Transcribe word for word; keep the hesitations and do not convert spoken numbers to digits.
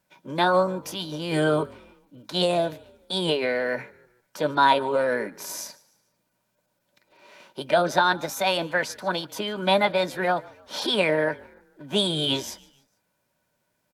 known to you, give ear to my words. He goes on to say in verse twenty-two, men of Israel, hear these